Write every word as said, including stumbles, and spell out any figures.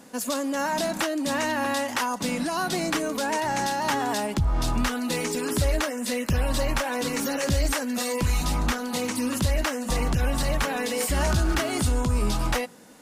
That's why night after night I'll be loving you right. Monday, Tuesday, Wednesday, Thursday, Friday, Saturday, Sunday. Monday, Tuesday, Wednesday, Thursday, Friday, seven days a week.